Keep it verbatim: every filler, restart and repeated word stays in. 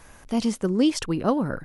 That is the least we owe her.